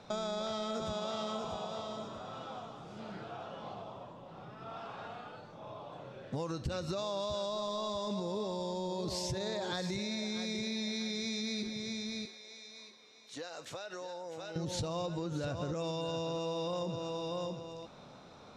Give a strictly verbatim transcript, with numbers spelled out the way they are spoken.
مرتضی موسی علی جعفر و موسی و زهرا